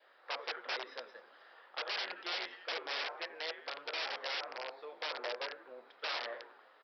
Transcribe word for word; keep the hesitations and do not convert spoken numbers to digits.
बासठ लाइसेंस है। अगर इनकेस कल मार्केट ने पंद्रह हजार नौ सौ का लेवल टूटता है